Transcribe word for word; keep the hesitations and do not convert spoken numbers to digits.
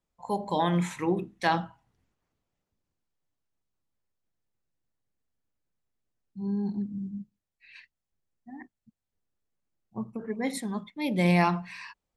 con frutta. Mm, mm, mm. Eh, Potrebbe essere un'ottima idea.